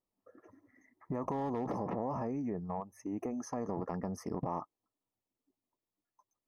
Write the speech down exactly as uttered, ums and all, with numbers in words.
有個老婆婆喺元朗紫荊西路等緊小巴